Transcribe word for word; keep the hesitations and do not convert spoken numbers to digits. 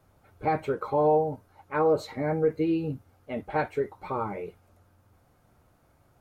Patrick Hall, Alice Hanratty, and Patrick Pye.